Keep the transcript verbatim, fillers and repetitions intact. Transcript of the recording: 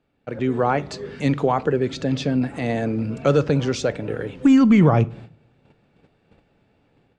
Do right in cooperative extension, and other things are secondary. We'll be right.